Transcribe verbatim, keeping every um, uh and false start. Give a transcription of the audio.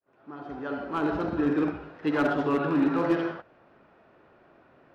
maa ngi sant yàlla maa ngi sant di leen gërëm te ñaan suñu borom defal ñu tawfiq